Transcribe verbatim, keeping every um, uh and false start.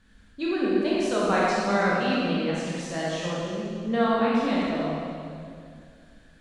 You wouldn't think so by tomorrow evening, Esther said shortly. No, I can't go.